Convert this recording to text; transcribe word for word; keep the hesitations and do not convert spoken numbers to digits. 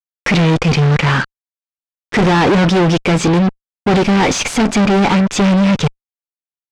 그를 데려오라. 그가 여기 오기까지는 우리가 식사 자리에 앉지 아니하겠다.